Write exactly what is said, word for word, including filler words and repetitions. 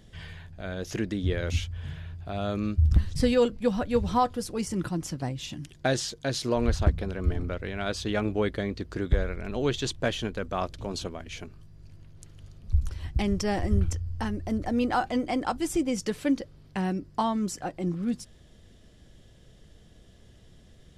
uh, through the years. Um, so your your your heart was always in conservation? As as long as I can remember, you know, as a young boy going to Kruger, and always just passionate about conservation. And uh, and um, and I mean, uh, and and obviously there's different um, arms uh, and roots